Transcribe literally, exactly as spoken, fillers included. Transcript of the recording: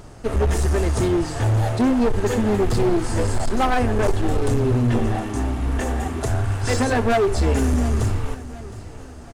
For the disabilities, doing it for the communities, Lion Reggie, celebrating.